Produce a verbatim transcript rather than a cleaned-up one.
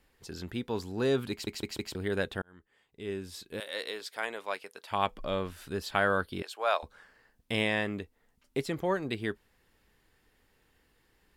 And people's lived experience, you'll hear that term, is is kind of like at the top of this hierarchy as well. And it's important to hear